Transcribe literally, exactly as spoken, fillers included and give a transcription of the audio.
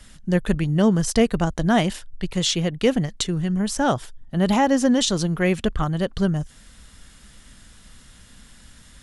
There could be no mistake about the knife, because she had given it to him herself, and had had his initials engraved upon it at Plymouth.